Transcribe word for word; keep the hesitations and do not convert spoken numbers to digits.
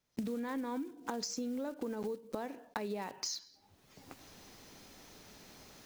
Donà nom al cingle conegut per aiats.